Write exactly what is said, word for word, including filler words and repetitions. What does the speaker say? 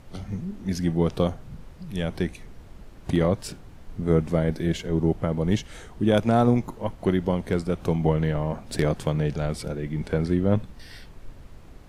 izgi volt a játékpiac, worldwide és Európában is. Ugye hát nálunk akkoriban kezdett tombolni a cé hatvannégy láz elég intenzíven.